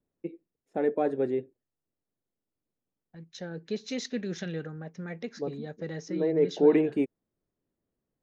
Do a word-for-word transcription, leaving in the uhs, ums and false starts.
साढ़े पाँच बजे। अच्छा, किस चीज की ट्यूशन ले रहे हो, मैथमेटिक्स की या फिर ऐसे ही नहीं नहीं इंग्लिश कोडिंग वगैरह? की।